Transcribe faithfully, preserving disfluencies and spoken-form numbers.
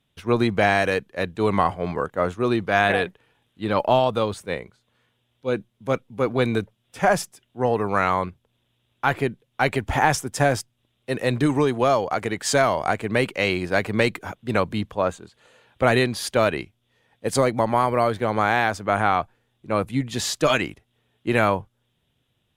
was really bad at, at doing my homework. I was really bad okay. at, you know, all those things. But but but when the test rolled around, I could I could pass the test and, and do really well. I could excel. I could make A's. I could make, you know, B pluses. But I didn't study. It's like my mom would always get on my ass about how, you know, if you just studied, you know,